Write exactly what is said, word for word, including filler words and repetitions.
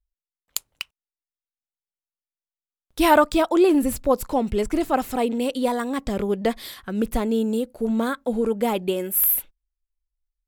Kiharo kia Ulinzi Sports Complex kiri barabara-inĩ ya Lang'ata Road mitanini kuma Uhuru Gardens.